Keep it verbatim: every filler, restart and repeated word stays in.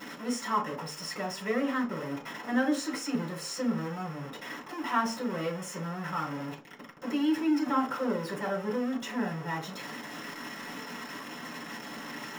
This topic was discussed very happily, and others succeeded of similar moment, and passed away with similar harmony. But the evening did not close without a little return of agitation.